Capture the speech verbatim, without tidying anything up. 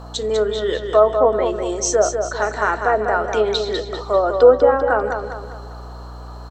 十六日，包括美联社、卡塔半岛电视和多家港